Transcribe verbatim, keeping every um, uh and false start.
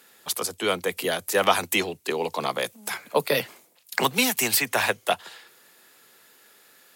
vasta se työntekijä, että siellä vähän tihutti ulkona vettä. Okei. Okay. Mutta mietin sitä, että